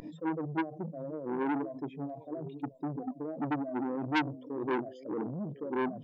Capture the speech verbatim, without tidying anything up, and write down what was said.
Sonra da bir hafta sonra öyle bir ateşim var falan ki gittiğim doktora bir geldi. Bir torbayı başladı. Bir torbayı başladı.